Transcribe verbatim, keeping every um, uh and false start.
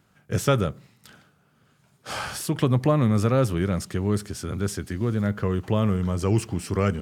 E sada, sukladno planovima za razvoj iranske vojske sedamdesetih godina, kao i planovima za usku suradnju